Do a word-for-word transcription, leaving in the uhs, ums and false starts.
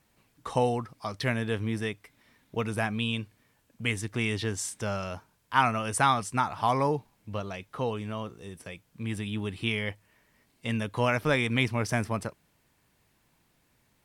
cold alternative music. What does that mean? Basically, it's just, uh, I don't know, it sounds not hollow, but like cold, you know? It's like music you would hear in the cold. I feel like it makes more sense once. I-